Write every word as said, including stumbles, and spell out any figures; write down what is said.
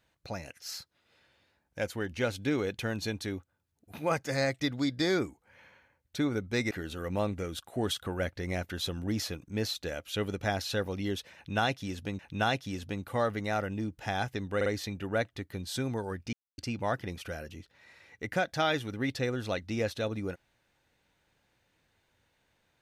plants. That's where Just Do It turns into, what the heck did we do? Two of the biggest are among those course-correcting after some recent missteps. Over the past several years, Nike has been Nike has been carving out a new path, embracing direct-to-consumer or D T C marketing strategies. It cut ties with retailers like D S W and